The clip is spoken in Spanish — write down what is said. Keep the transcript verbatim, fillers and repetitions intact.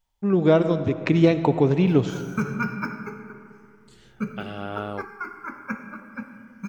Un lugar donde crían cocodrilos. Ah,